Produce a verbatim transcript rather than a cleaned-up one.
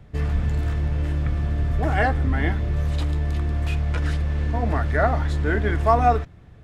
What happened, man? Oh my gosh, dude, did it fall out of the